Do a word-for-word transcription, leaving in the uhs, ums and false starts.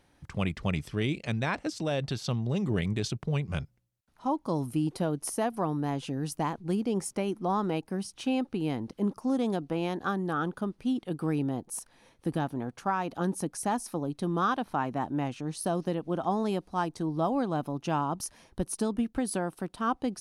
twenty twenty-three, and that has led to some lingering disappointment. Hochul vetoed several measures that leading state lawmakers championed, including a ban on non-compete agreements. The governor tried unsuccessfully to modify that measure so that it would only apply to lower-level jobs but still be preserved for top executives.